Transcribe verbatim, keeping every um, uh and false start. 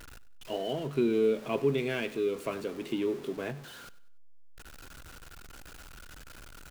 อ๋อคือเอาพูดง่ายๆคือฟังจากวิทยุถูกไหม